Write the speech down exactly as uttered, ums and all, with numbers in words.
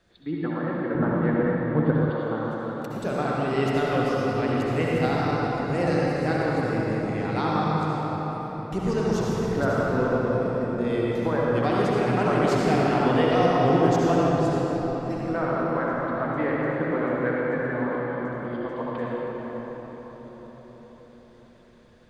Vino, ¿eh? Pero también muchas cosas más. Muchas más, ¿no? Y ahí están los ballesteros, carreras, teatros de Alhama. ¿Qué podemos hacer? Claro, de, bueno, de ballesteros, hermano, y visitar una bodega o unas cuantas. Sí, claro, bueno, también se puede hacer.